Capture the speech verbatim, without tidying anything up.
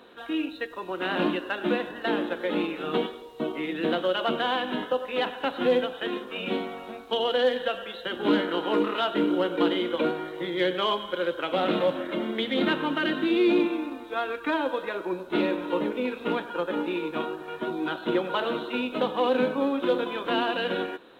Quise como nadie, tal vez la haya querido, y la adoraba tanto que hasta se lo sentí. Por ella me hice bueno, honrado y buen marido, y en hombre de trabajo mi vida convertí. Al cabo de algún tiempo de unir nuestro destino, nació un varoncito, orgullo de mi hogar.